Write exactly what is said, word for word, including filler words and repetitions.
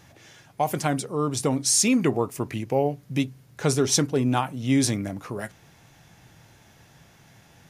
Oftentimes, herbs don't seem to work for people because they're simply not using them correctly.